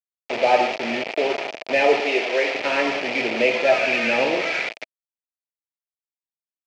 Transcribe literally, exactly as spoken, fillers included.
invited to Newport. Now would be a great time for you to make that be known.